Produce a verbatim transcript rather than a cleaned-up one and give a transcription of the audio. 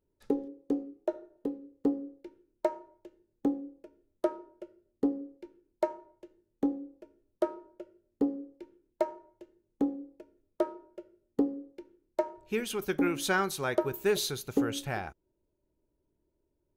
Here's what the groove sounds like with this as the first half.